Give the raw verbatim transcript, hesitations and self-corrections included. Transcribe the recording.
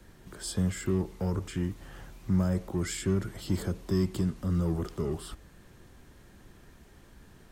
sensual orgy, Mike was sure he had taken an overdose.